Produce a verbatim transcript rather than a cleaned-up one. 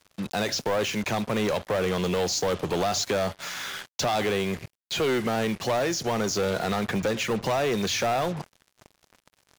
an exploration company operating on the North Slope of Alaska, targeting two main plays. One is a, an unconventional play in the shale,